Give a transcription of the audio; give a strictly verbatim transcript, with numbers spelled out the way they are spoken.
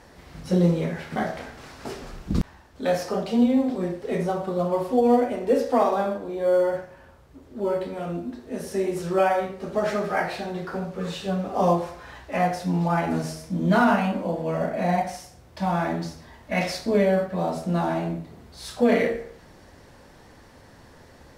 It's a linear factor. Let's continue with example number four. In this problem, we are working on, it says write the partial fraction decomposition of x minus nine over x times x squared plus nine squared.